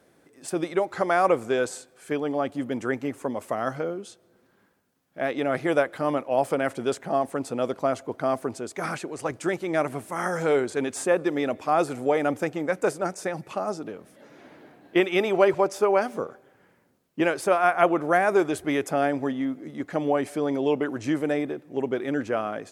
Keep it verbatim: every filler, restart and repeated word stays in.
so that you don't come out of this feeling like you've been drinking from a fire hose. Uh, you know, I hear that comment often after this conference and other classical conferences. Gosh, it was like drinking out of a fire hose, and it's said to me in a positive way, and I'm thinking, that does not sound positive in any way whatsoever. You know, so I, I would rather this be a time where you, you come away feeling a little bit rejuvenated, a little bit energized,